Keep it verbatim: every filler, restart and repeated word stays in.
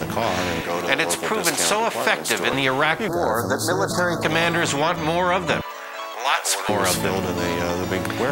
And it's proven so effective in the Iraq War that military commanders want more of them. Lots more of them.